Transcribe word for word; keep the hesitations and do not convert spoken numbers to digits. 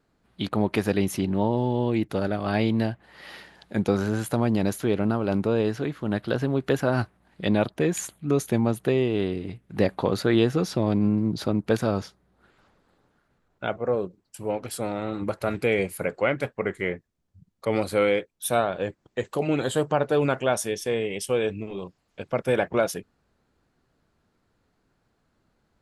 y como que se le insinuó y toda la vaina. Entonces esta mañana estuvieron hablando de eso y fue una clase muy pesada. En artes los temas de, de acoso y eso son, son pesados. Ah, pero supongo que son bastante frecuentes porque como se ve, o sea, es, es como un- eso es parte de una clase, ese, eso de desnudo, es parte de la clase.